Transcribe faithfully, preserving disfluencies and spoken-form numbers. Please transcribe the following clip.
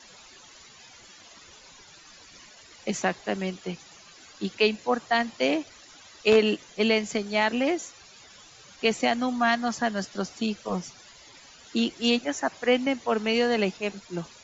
Exactamente. Y qué importante el, el enseñarles que sean humanos a nuestros hijos. Y, y ellos aprenden por medio del ejemplo.